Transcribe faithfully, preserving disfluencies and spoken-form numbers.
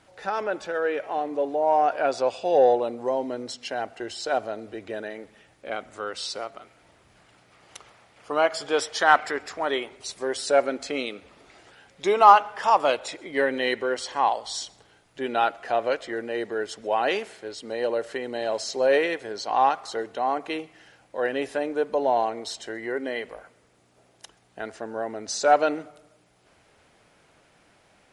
Commentary on the law as a whole in Romans chapter seven, beginning at verse seven. From Exodus chapter twenty, verse seventeen. Do not covet your neighbor's house. Do not covet your neighbor's wife, his male or female slave, his ox or donkey, or anything that belongs to your neighbor. And from Romans seven,